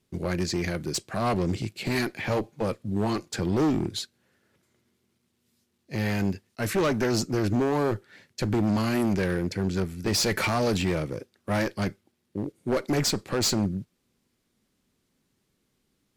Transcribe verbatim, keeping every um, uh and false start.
Why does he have this problem? He can't help but want to lose. And I feel like there's there's more to be mined there in terms of the psychology of it, right? Like what makes a person